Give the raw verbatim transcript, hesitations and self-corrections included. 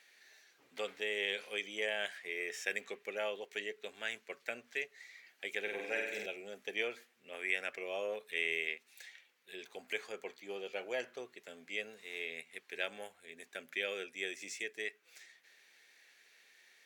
donde hoy día eh, se han incorporado dos proyectos más importantes. Hay que recordar que en la reunión anterior nos habían aprobado eh, el complejo deportivo de Ragüe Alto, que también eh, esperamos en este ampliado del día diecisiete